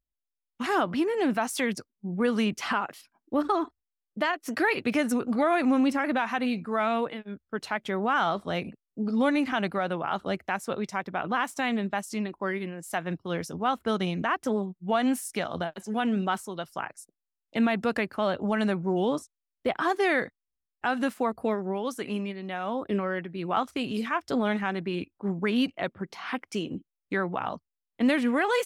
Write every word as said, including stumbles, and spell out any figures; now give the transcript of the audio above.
wow, being an investor is really tough. Well, that's great, because growing, when we talk about how do you grow and protect your wealth, like learning how to grow the wealth, like that's what we talked about last time, investing according to the seven pillars of wealth building. That's one skill. That's one muscle to flex. In my book, I call it one of the rules. The other of the four core rules that you need to know in order to be wealthy, you have to learn how to be great at protecting your wealth. And there's really